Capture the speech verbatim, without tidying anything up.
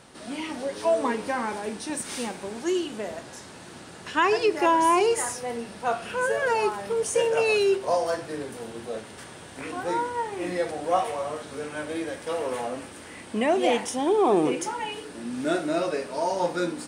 Yeah, we're, oh my God, I just can't believe it. Hi, I've you guys. Seen that many puppies Hi, come see me. All I did was like, I didn't think any of them were Rottweilers because they don't have any of that color on them. No, yeah. they don't. They might. No, no, they all of them.